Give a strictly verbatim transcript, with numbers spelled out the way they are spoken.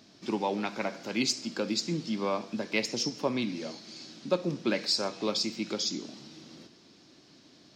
trobar una característica distintiva d'aquesta subfamília, de complexa classificació.